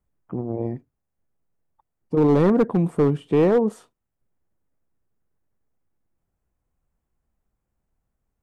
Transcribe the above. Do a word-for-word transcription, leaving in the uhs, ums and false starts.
É. Tu lembra como foi os teus?